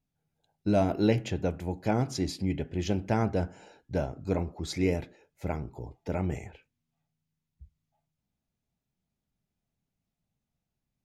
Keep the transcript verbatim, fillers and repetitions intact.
La ledscha d'avocats es gnüda preschantada da grandcusglier Franco Tramer.